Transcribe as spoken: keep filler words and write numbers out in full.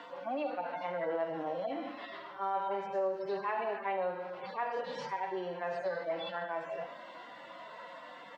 only about ten or eleven million. Um, and so to having kind of, have such a savvy investor, benchmark us